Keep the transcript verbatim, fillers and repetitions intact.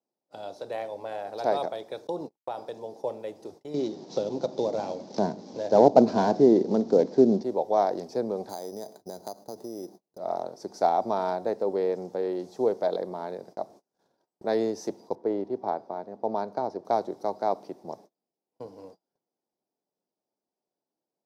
แสดงออกมาแล้วก็ไปกระตุ้นความเป็นมงคลในจุดที่เสริมกับตัวเราแต่ว่าปัญหาที่มันเกิดขึ้นที่บอกว่าอย่างเช่นเมืองไทยเนี่ยนะครับเท่าที่ศึกษามาได้ตระเวนไปช่วยไปอะไรมาเนี่ยนะครับในสิบกว่าปีที่ผ่านมาเนี่ยประมาณ เก้าสิบเก้าจุดเก้าเก้า ผิดหมด